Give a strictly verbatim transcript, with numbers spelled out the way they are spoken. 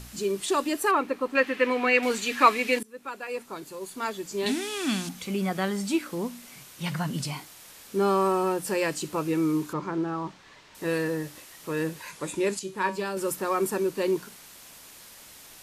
dzień. Przyobiecałam te kotlety temu mojemu zdzichowi, więc wypada je w końcu usmażyć, nie? Mm, czyli nadal zdzichu. Jak wam idzie? No, co ja ci powiem, kochana, yy, po, po śmierci Tadzia zostałam samiuteńko.